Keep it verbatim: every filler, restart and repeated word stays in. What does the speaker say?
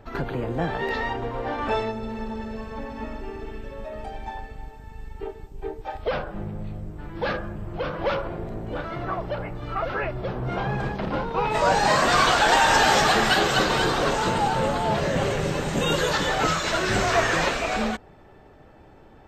Probably alert.